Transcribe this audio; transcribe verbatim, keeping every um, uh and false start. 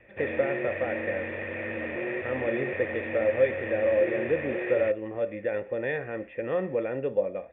کشور سفر کرد، اما لیست کشورهایی که در آینده دوست دارد اونها دیدن کنه همچنان بلند و بالاست.